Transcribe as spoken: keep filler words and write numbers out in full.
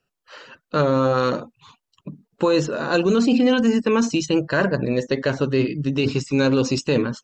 Ah, pues algunos ingenieros de sistemas sí se encargan, en este caso, de, de- de gestionar los sistemas.